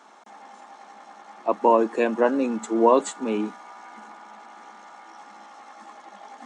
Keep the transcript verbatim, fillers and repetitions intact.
A boy came running towards me.